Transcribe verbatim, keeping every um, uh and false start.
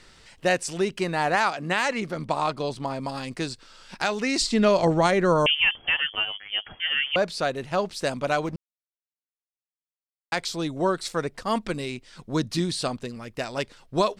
that's leaking that out. And that even boggles my mind, because at least, you know, a writer or a website, it helps them. But I would actually works for the company would do something like that. Like, what